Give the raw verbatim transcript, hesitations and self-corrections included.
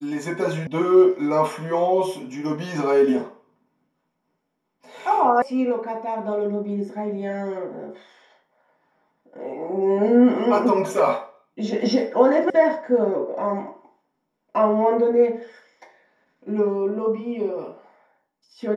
les États-Unis de l'influence du lobby israélien. Ah, si le Qatar dans le lobby israélien. euh, Pas euh, tant que ça. je- je- on espère que à, à un moment donné, le lobby euh,